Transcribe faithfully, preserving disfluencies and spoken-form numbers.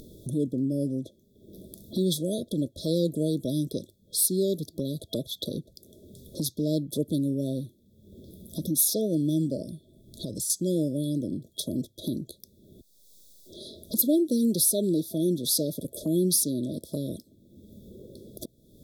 He had been murdered. He was wrapped in a pale grey blanket, sealed with black duct tape, his blood dripping away. I can still remember how the snow around him turned pink. It's one thing to suddenly find yourself at a crime scene like that.